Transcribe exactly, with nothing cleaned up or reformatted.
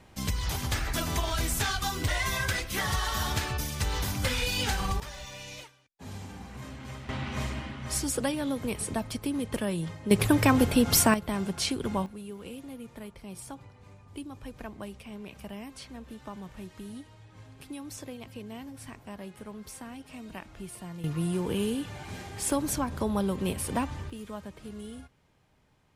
The Voice of America, V O A. សួស្តីអស់លោកអ្នកស្ដាប់ជាទីមេត្រីនៅក្នុងកម្មវិធីផ្សាយតាមវិទ្យុរបស់ V O A នៅរាត្រីថ្ងៃសុក្រទីยี่สิบแปดខែមករាឆ្នាំยี่สิบยี่สิบสองខ្ញុំស្រីអ្នកកេណានិងសហការីក្រុមផ្សាយខេមរៈភាសានៃ V O A សូមស្វាគមន៍មកលោកអ្នកស្ដាប់ពីរដ្ឋធានី